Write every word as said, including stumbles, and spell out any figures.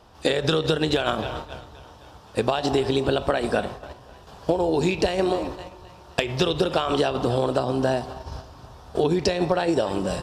इधर उधर नहीं जाना, बाद देख ली पहला पढ़ाई कर। हुण उही टाइम इधर उधर कामयाब होने का हुंदा है, उही टाइम पढ़ाई का हुंदा है।